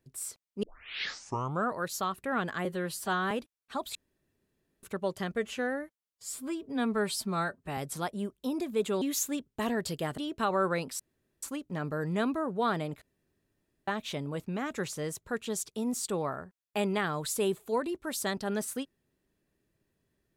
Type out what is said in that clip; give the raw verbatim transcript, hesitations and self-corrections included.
Firmer or softer on either side helps comfortable temperature. Sleep Number smart beds let you individually you sleep better together. Power ranks Sleep Number number one in action with mattresses purchased in-store. And now save forty percent on the Sleep